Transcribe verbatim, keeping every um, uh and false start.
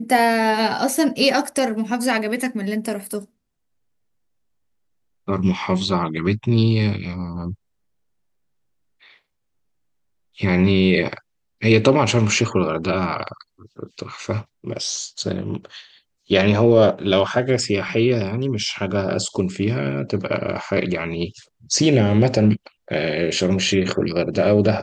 انت اصلا ايه اكتر محافظة عجبتك من اللي انت رحته؟ أكتر محافظة عجبتني آه، يعني هي طبعا شرم الشيخ والغردقة تحفة. بس آه، يعني هو لو حاجة سياحية، يعني مش حاجة أسكن فيها، تبقى حاجة يعني سينا عامة. آه، شرم الشيخ والغردقة ودهب.